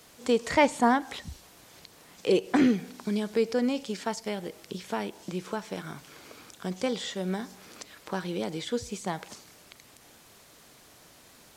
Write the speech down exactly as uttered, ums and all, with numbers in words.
C'était très simple. Et on est un peu étonné qu'il fasse faire, il faille des fois faire un, un tel chemin pour arriver à des choses si simples.